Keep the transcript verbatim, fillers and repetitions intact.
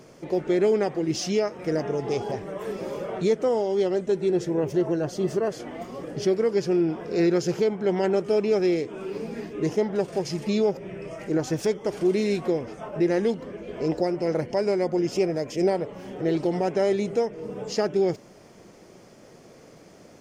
Cooperó una policía que la proteja. Y esto obviamente tiene su reflejo en las cifras. Yo creo que son de los ejemplos más notorios de, de ejemplos positivos de los efectos jurídicos de la L U C en cuanto al respaldo de la policía en el accionar en el combate a delito, ya tuvo